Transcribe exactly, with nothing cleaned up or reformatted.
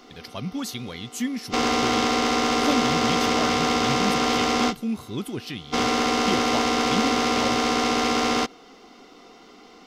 的传播行为均属违规。欢迎与九二零语音工作室沟通合作事宜，电话零五幺。